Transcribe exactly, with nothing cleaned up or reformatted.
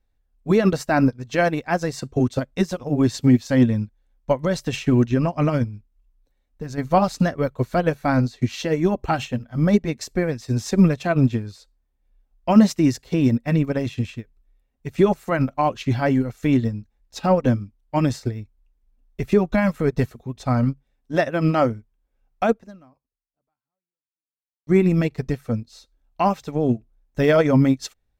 We understand that the journey as a supporter isn't always smooth sailing, but rest assured you're not alone. There's a vast network of fellow fans who share your passion and may be experiencing similar challenges. Honesty is key in any relationship. If your friend asks you how you are feeling, tell them honestly. If you're going through a difficult time, let them know. Opening up really make a difference. After all, they are your mates.